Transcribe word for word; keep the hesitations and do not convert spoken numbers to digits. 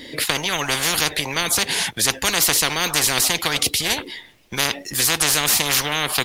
Fanny, on l'a vu rapidement, tu sais, vous n'êtes pas nécessairement des anciens coéquipiers, mais vous êtes des anciens joueurs. Fait